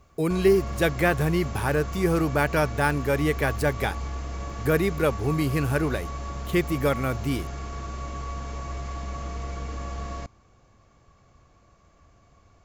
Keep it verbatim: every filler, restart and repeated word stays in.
उनले जग्गाधनी भारतीयहरूबाट दान गरिएका जग्गा गरिब र भूमिहीनहरूलाई खेती गर्न दिए।